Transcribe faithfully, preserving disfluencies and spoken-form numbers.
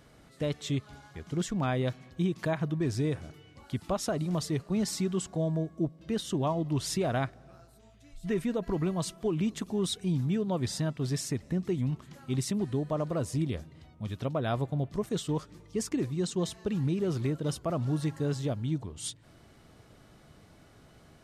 Tete, Petrúcio Maia e Ricardo Bezerra, que passariam a ser conhecidos como o Pessoal do Ceará. Devido a problemas políticos, em mil novecentos e setenta e um, ele se mudou para Brasília, onde trabalhava como professor e escrevia suas primeiras letras para músicas de amigos.